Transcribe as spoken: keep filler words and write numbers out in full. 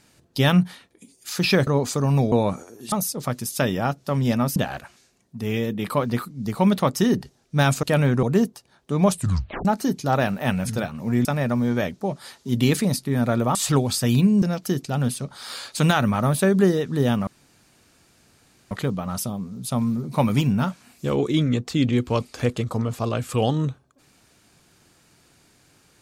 försöker för att nå chans och faktiskt säga att de genom där. Det, det, det, det kommer ta tid. Men för att nu då dit, då måste du kunna titlar en, en efter en. Och det är de ju iväg på. I det finns det ju en relevans. Slå sig in den här titlar nu så, så närmar de sig bli, bli en av klubbarna som, som kommer vinna. Ja, och inget tyder ju på att Häcken kommer falla ifrån